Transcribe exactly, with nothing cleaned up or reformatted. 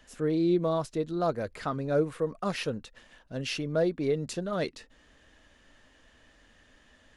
Three-masted lugger coming over from Ushant, and she may be in tonight.